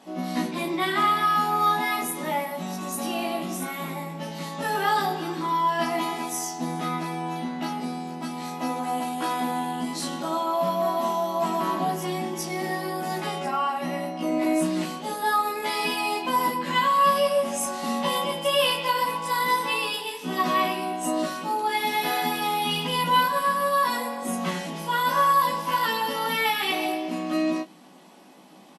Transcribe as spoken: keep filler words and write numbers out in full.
And now all that's left is tears and broken hearts. Away she goes into the darkness. The lonely bird cries, and the deep dark tunnel he flies. Away he runs, far, far away.